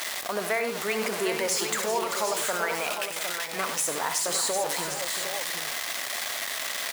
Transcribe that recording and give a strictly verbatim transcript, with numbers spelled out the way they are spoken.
On the very brink of the abyss, he tore the collar from my neck, and that was the last I saw of him.